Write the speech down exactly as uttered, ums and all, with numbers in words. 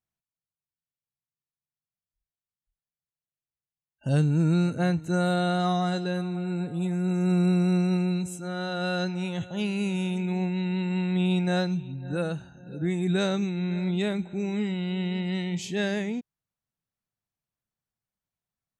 هل أتى على الإنسان حين من الدهر لم يكن شيئا